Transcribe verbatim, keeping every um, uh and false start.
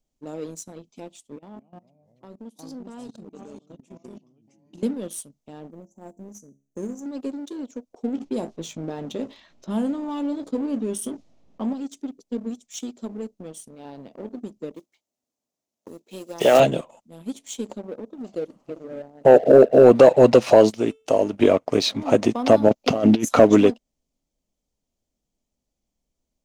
ve insan ihtiyaç duyuyor. Agnostisizm daha yakın geliyor bana çünkü bilemiyorsun, yani bunun farkındasın. Deizm'e gelince de çok komik bir yaklaşım bence. Tanrı'nın varlığını kabul ediyorsun ama hiçbir kitabı, hiçbir şeyi kabul etmiyorsun yani. O da bir garip. Eee, peygamber, Yani ya hiçbir şeyi kabul o da bir garip geliyor yani. o o o da o da fazla iddialı bir yaklaşım. Ama Hadi bana tamam en Tanrı'yı kabul et. saçma